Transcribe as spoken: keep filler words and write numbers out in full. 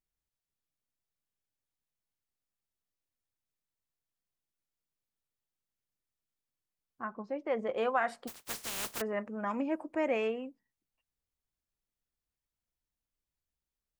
Ah, com certeza. Eu acho que, tipo assim, eu, por exemplo, não me recuperei